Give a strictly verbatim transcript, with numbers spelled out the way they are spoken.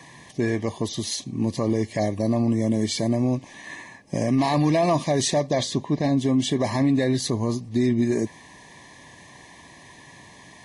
به خصوص مطالعه کردنمون یا نوشتنمون معمولا آخر شب در سکوت انجام میشه، به همین دلیل صبح دیر بیدار